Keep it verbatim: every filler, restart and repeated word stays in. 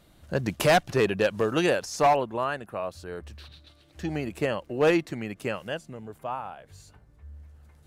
That decapitated that bird. Look at that solid line across there. Too many to count. Way too many to count. And that's number fives.